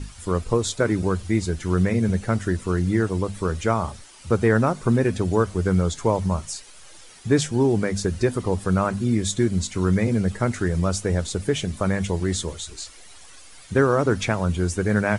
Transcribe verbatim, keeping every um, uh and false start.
for a post-study work visa to remain in the country for a year to look for a job, but they are not permitted to work within those twelve months. This rule makes it difficult for non-E U students to remain in the country unless they have sufficient financial resources. There are other challenges that international